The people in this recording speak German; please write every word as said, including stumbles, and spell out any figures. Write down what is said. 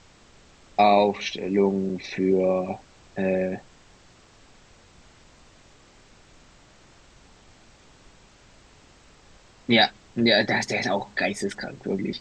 Aufstellung für äh, ja, ja, das, der ist auch geisteskrank, wirklich.